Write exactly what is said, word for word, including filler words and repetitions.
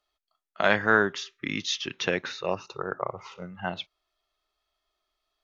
I heard speech-to-text software often has